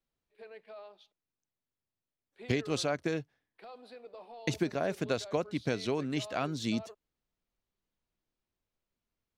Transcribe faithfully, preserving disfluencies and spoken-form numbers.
Petrus sagte, ich begreife, dass Gott die Person nicht ansieht,